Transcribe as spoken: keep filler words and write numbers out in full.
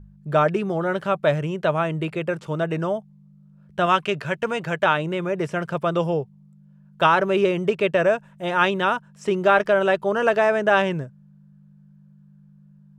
गाॾी मोड़ण खां पहिरीं तव्हां इंडिकेटरु छो न ॾिनो? तव्हां खे घटि में घटि आईने में ॾिसणु खपंदो हो। कार में इहे इंडिकेटर ऐं आईना सींगार करण लाइ कोन लॻाया वेंदा आहिनि।